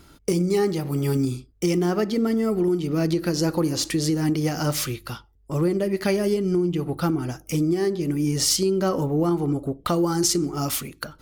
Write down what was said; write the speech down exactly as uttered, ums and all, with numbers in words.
Ennyanja Bunyonyi eno abagimanyi obulungi baagikazaako lya Switzerland ya Africa. Olw'endabika yayo ennungi okukamala, ennyanja eno yeesinga obuwanvu mu kukka wansi mu Africa.